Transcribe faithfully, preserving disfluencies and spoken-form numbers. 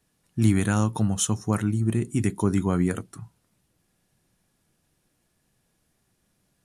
Liberado como software libre y de código abierto.